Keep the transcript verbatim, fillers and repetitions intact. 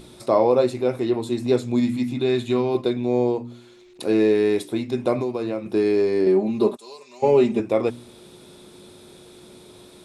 hasta ahora y sí que es que llevo seis días muy difíciles. Yo tengo, eh, estoy intentando mediante un doctor, ¿no? Intentar